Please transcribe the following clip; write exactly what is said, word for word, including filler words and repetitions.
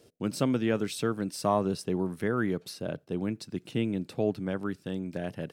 When some of the other servants saw this, they were very upset. They went to the king and told him everything that had